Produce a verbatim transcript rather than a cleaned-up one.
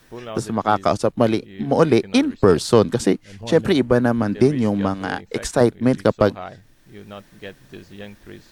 Tapos makakausap mali, mo uli in person. Kasi syempre iba naman din yung mga excitement kapag